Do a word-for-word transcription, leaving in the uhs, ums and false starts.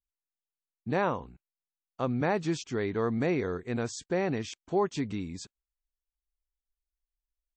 Noun. A magistrate or mayor in a Spanish, Portuguese,